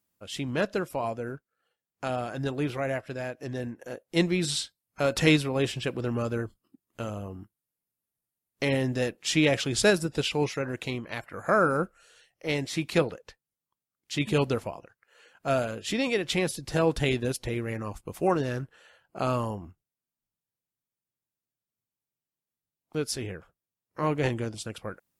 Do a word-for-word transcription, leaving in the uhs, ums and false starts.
Uh, she met their father, uh, and then leaves right after that, and then uh, envies uh, Tay's relationship with her mother, um, and that she actually says that the Soul Shredder came after her, and she killed it. She killed their father. Uh, she didn't get a chance to tell Tay this. Tay ran off before then. Um, let's see here. I'll go ahead and go to this next part.